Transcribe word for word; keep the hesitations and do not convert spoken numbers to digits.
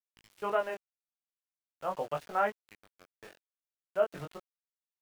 冗談で、なんかおかしくないって言って、だって普通